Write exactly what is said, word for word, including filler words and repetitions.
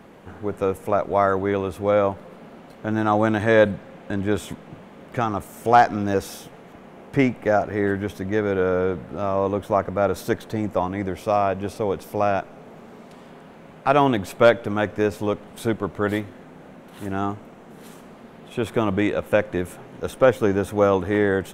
with a flat wire wheel as well. And then I went ahead and just kind of flattened this peak out here just to give it a, oh, it looks like about a sixteenth on either side, just so it's flat. I don't expect to make this look super pretty, you know. It's just going to be effective, especially this weld here. It's